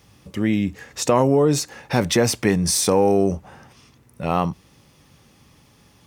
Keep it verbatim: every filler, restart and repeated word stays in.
three Star Wars have just been so um,